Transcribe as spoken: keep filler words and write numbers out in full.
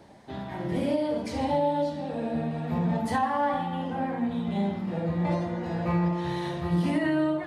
A little treasure, a tiny burning ember. You